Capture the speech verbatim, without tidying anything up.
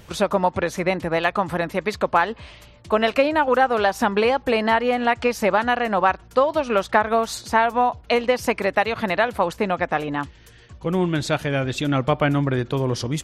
Como presidente de la Conferencia Episcopal, con el que ha inaugurado la asamblea plenaria en la que se van a renovar todos los cargos, salvo el de secretario general, Faustino Catalina. Con un mensaje de adhesión al Papa en nombre de todos los obispos,